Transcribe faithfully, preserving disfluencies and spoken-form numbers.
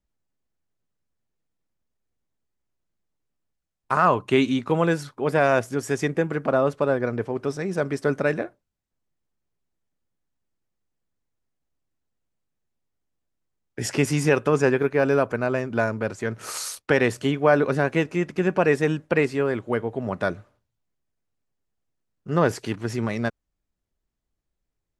Ah, ok. ¿Y cómo les, o sea, se se sienten preparados para el Grand Theft Auto seis? ¿Han visto el tráiler? Es que sí, cierto, o sea, yo creo que vale la pena la, la inversión. Pero es que igual, o sea, ¿qué, qué, qué te parece el precio del juego como tal? No, es que pues imagínate.